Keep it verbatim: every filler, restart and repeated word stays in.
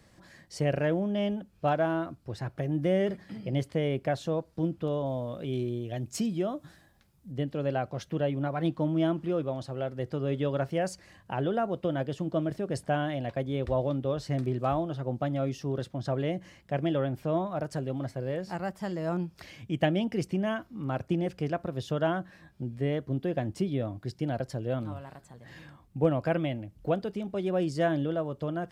se reúnen para pues, aprender, en este caso, punto y ganchillo. Dentro de la costura hay un abanico muy amplio y vamos a hablar de todo ello gracias a Lola Botona, que es un comercio que está en la calle Guagón dos en Bilbao. Nos acompaña hoy su responsable, Carmen Lorenzo. Arratsaldeón, buenas tardes. Arratsaldeón. Y también Cristina Martínez, que es la profesora de punto y ganchillo. Cristina, arratsaldeón. Hola, arratsaldeón. Bueno, Carmen, ¿cuánto tiempo lleváis ya en Lola Botona?